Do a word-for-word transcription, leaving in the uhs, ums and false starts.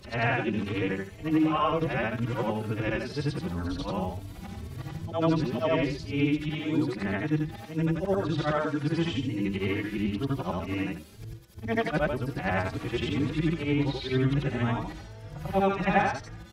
And here in the out and over the sisters all. No place A P was connected, and the court started positioning the A P Republican. But the task of fishing to be able to through the night. About the task